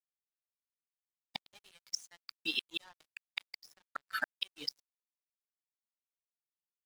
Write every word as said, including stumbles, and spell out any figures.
An idiot is said to be idiotic and to suffer from idiocy.